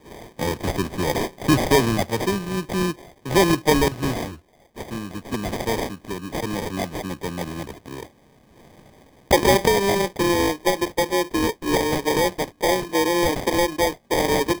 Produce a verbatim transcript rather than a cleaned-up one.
Professeur, ce soir, je n'ai pas fait du j'en ai pas la vie. Je ne connais pas ce que le changement de notamment de l'imposteur. Thank you.